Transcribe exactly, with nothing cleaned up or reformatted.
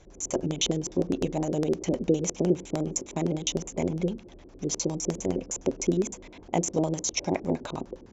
Submissions will be evaluated based on firm's financial standing, resources and expertise, as well as track record.